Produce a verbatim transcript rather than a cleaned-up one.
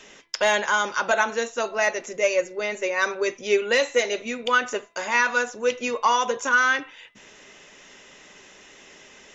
And um, but I'm just so glad that today is Wednesday. I'm with you. Listen, if you want to have us with you all the time,